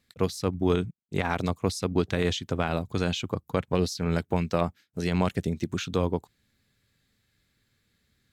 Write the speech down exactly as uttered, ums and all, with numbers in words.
rosszabbul járnak, rosszabbul teljesít a vállalkozásuk, akkor valószínűleg pont az ilyen marketing típusú dolgok